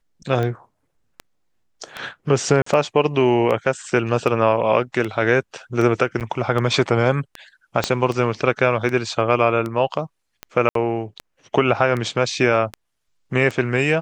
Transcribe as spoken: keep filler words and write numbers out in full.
ايوه. بس ما ينفعش برضو اكسل مثلا او اجل حاجات، لازم اتاكد ان كل حاجه ماشيه تمام، عشان برضو زي ما قلت لك انا الوحيد اللي شغال على الموقع. فلو كل حاجه مش ماشيه مية في المية،